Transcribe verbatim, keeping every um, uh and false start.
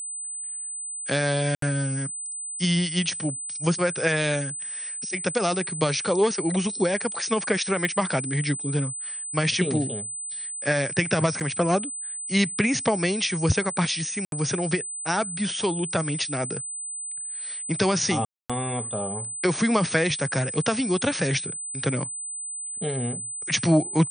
É, e, e, tipo, você vai. É, você tem que estar pelado aqui baixo de calor. Eu uso cueca porque senão fica extremamente marcado, meio ridículo, entendeu? Mas, tipo, sim, sim. É, tem que estar basicamente pelado. E principalmente, você com a parte de cima, você não vê absolutamente nada. Então, assim. Ah, tá. Eu fui em uma festa, cara. Eu tava em outra festa, entendeu? Uhum. Tipo, eu